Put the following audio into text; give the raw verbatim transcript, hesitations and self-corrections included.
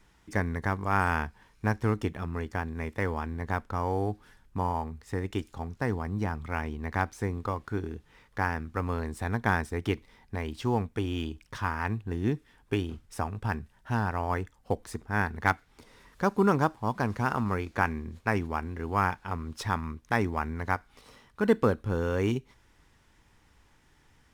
กันนะครับว่านักธุรกิจอเมริกันในไต้หวันนะครับเขามองเศรษฐกิจของไต้หวันอย่างไรนะครับซึ่งก็คือการประเมินสถานการณ์เศรษฐกิจในช่วงปีขานหรือปีสองพันห้าร้อยหกสิบห้านะครับครับคุณผู้ชมครับหอการค้าอเมริกันไต้หวันหรือว่าอัมชัมไต้หวันนะครับก็ได้เปิดเผย